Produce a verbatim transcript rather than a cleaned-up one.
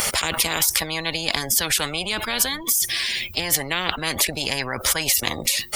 podcast community and social media presence is not meant to be a replacement